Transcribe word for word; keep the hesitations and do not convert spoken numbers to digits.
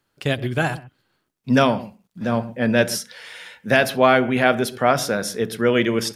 can't do that. No, no. And that's, that's why we have this process. It's really to establish